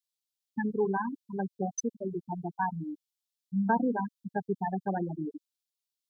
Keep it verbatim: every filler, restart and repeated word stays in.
S'enrolà a l'exèrcit del ducat de Parma, on va arribar a capità de cavalleria.